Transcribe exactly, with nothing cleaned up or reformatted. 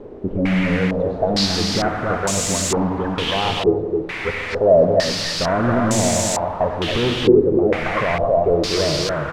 became married to sound the depth of one of his wind glasses with clawed edge, strong and all, as the bridge was about to cross gave way.